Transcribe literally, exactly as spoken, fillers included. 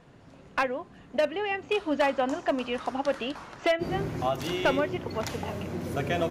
আৰু W M C হুজাই জনাৰেল কমিটিৰ সভাপতি চেমজন সমৰজিত উপস্থিত থাকে।